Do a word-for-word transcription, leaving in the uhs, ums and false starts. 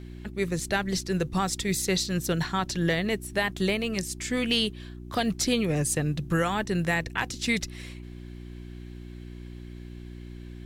We've established in the past two sessions on how to learn. It's that learning is truly continuous and broad, and that attitude